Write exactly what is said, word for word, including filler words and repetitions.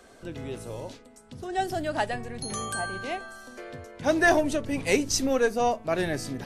위해서 소년소녀 가장들을 돕는 자리를 현대 홈쇼핑 H몰에서 마련했습니다.